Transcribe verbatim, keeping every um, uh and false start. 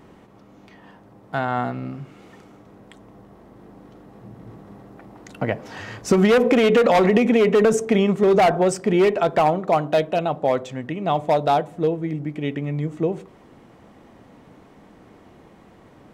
And okay, so we have created already created a screen flow that was create account, contact and opportunity. Now for that flow we will be creating a new flow.